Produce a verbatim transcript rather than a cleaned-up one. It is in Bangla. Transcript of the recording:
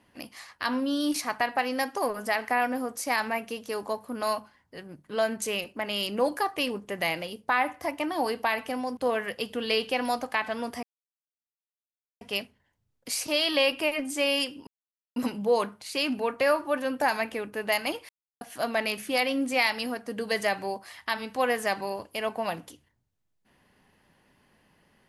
আমি সাঁতার পারি না তো, যার কারণে হচ্ছে আমাকে কেউ কখনো লঞ্চে মানে নৌকাতেই উঠতে দেয় না। এই পার্ক থাকে না, ওই পার্কের মতো ওর একটু লেকের মতো কাটানো থাকে, সেই লেকের যে বোট, সেই বোটেও পর্যন্ত আমাকে উঠতে দেয় নাই। ফ- মানে ফিয়ারিং যে আমি হয়তো ডুবে যাব, আমি পড়ে যাব, এরকম আর কি।